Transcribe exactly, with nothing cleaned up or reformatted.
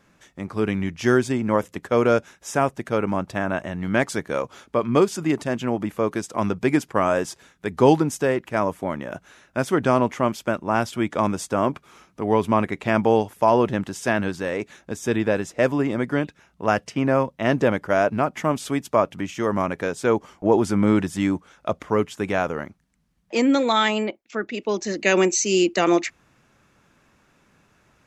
including New Jersey, North Dakota, South Dakota, Montana, and New Mexico. But most of the attention will be focused on the biggest prize, the Golden State, California. That's where Donald Trump spent last week on the stump. The World's Monica Campbell followed him to San Jose, a city that is heavily immigrant, Latino, and Democrat. Not Trump's sweet spot, to be sure, Monica. So what was the mood as you approached the gathering? In the line for people to go and see Donald Trump,